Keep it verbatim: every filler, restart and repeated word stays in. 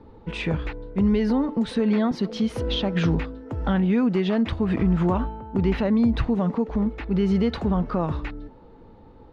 Une maison où ce lien se tisse chaque jour. Un lieu où des jeunes trouvent une voie, où des familles trouvent un cocon, où des idées trouvent un corps.